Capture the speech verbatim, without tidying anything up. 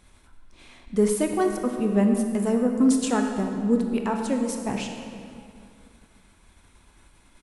The sequence of events as I reconstruct them would be after this fashion.